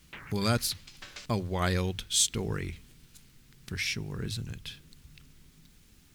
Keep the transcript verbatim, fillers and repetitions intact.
Well, that's a wild story for sure, isn't it?